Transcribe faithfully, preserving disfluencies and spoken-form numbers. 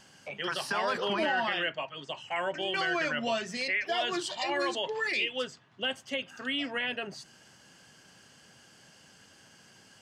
It was Priscilla, a horrible American ripoff. It was a horrible no, American ripoff. No, it wasn't. It that was, was horrible. It was great. It was, let's take three random...